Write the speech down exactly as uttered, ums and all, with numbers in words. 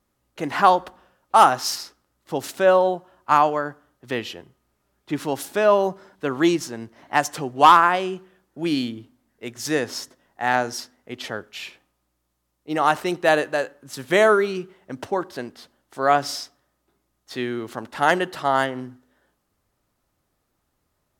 can help us fulfill our vision, to fulfill the reason as to why we exist as a church. You know, I think that, it, that it's very important for us to, from time to time,